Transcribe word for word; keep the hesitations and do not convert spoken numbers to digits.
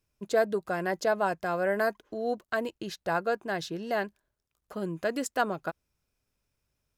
आमच्या दुकानाच्या वातावरणांत ऊब आनी इश्टागत नाशिल्ल्यान खंत दिसता म्हाका.